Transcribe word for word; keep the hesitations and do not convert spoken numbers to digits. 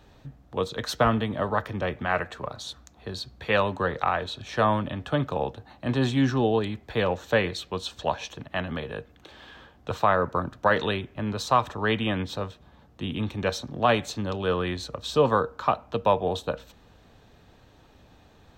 was expounding a recondite matter to us. His pale gray eyes shone and twinkled, and his usually pale face was flushed and animated. The fire burnt brightly, and the soft radiance of the incandescent lights in the lilies of silver caught the bubbles that